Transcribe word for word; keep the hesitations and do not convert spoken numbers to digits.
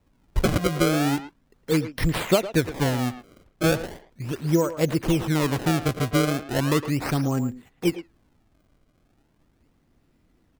probably a constructive thing if your education or the things that you're doing are making someone... It,